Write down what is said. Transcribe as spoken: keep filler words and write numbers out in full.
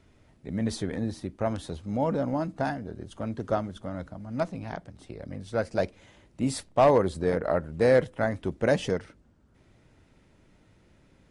The Ministry of Industry promises more than one time that it's going to come, it's going to come, and nothing happens here. I mean, it's just like these powers there are there trying to pressure